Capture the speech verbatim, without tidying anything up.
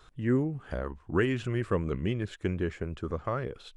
You have raised me from the meanest condition to the highest.